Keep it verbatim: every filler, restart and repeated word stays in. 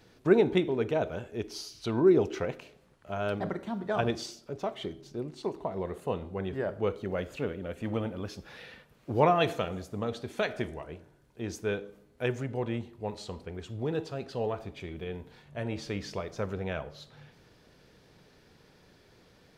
Bringing people together, it's, it's a real trick. Um, yeah, but it can be done. And it's, it's actually it's, it's still quite a lot of fun when you yeah. work your way through it, you know, if you're willing to listen. What I found is the most effective way is that everybody wants something. This winner-takes-all attitude in N E C slates, everything else.